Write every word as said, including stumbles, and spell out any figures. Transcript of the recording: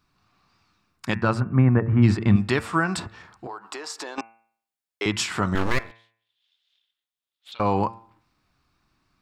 It doesn't mean that he's indifferent or distant from your relationship. So